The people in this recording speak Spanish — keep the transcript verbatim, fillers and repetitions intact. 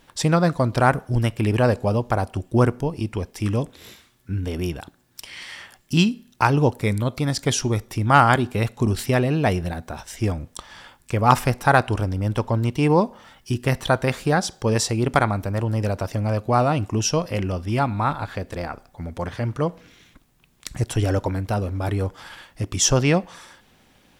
sino de encontrar un equilibrio adecuado para tu cuerpo y tu estilo de vida. Y algo que no tienes que subestimar y que es crucial es la hidratación, que va a afectar a tu rendimiento cognitivo y qué estrategias puedes seguir para mantener una hidratación adecuada incluso en los días más ajetreados. Como por ejemplo, esto ya lo he comentado en varios episodios,